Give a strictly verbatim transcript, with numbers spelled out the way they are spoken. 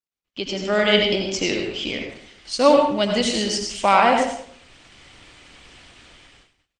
gets inverted into here. So when this is five,